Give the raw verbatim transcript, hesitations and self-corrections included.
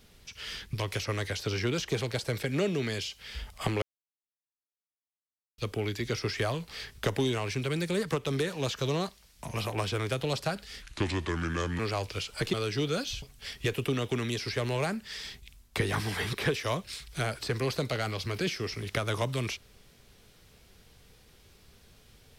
del que són aquestes ajudes, que és el que estem fent no només amb la de política social que pugui donar l'Ajuntament de Calella, però també les que dona la Generalitat o l'Estat, que els determinem nosaltres. Aquí d'ajudes hi ha tota una economia social molt gran, que hi ha un moment que això eh, sempre ho estem pagant els mateixos, i cada cop doncs